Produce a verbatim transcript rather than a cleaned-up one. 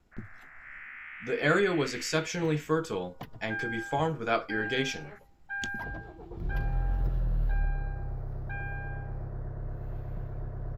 The area was exceptionally fertile and could be farmed without irrigation.